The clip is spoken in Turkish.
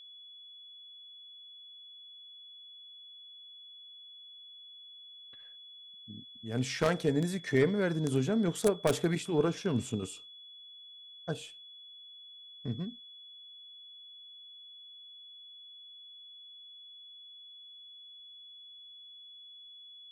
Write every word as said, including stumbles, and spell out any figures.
Yani şu an kendinizi köye mi verdiniz hocam yoksa başka bir işle uğraşıyor musunuz? Haş. Hı hı.